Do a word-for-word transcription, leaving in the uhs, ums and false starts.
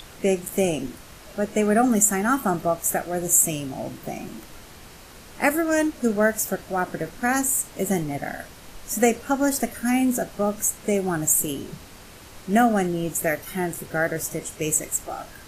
big thing, but they would only sign off on books that were the same old thing. Everyone who works for Cooperative Press is a knitter, so they publish the kinds of books they want to see. No one needs their tenth Garter Stitch Basics book.